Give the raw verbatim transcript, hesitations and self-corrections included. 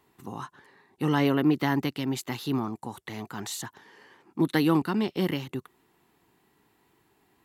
arvoa, jolla ei ole mitään tekemistä himon kohteen kanssa, mutta jonka me erehdyksimme